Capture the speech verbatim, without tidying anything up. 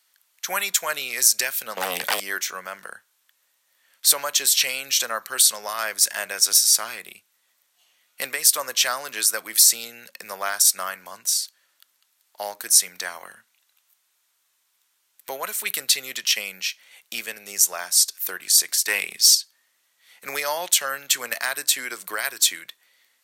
twenty twenty is definitely a year to remember. So much has changed in our personal lives and as a society. And based on the challenges that we've seen in the last nine months, all could seem dour. But what if we continue to change even in these last thirty-six days? And we all turn to an attitude of gratitude